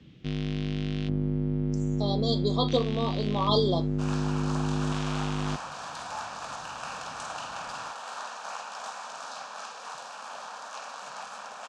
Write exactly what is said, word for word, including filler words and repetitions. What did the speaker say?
فهناك بيحطوا الماء المعلب.